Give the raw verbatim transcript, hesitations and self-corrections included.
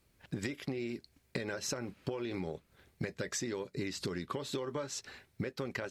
δείχνει ένα σαν πόλεμο μεταξύ ο ιστορικός Ζόρμπας με τον